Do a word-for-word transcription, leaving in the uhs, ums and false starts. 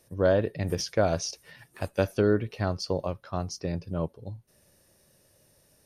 read and discussed at the Third Council of Constantinople.